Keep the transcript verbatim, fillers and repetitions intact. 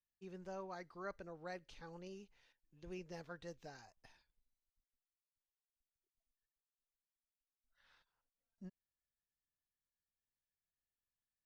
Even though I grew up in a red county, we never did that.